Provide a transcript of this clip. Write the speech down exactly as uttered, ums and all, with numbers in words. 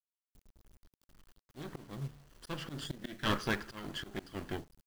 Não há problema. Sabes quantos sindicatos é que estão? Deixa eu te interromper.